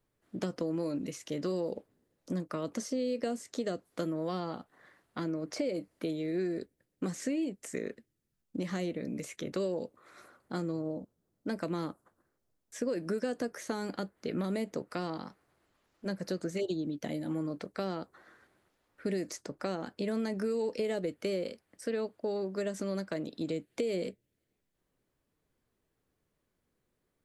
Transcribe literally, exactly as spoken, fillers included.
だと思うんですけど、なんか私が好きだったのは、あの、チェーっていう、まあ、スイーツに入るんですけど、あの、なんかまあ、すごい具がたくさんあって、豆とか、なんかちょっとゼリーみたいなものとか、フルーツとか、いろんな具を選べて、それをこうグラスの中に入れて、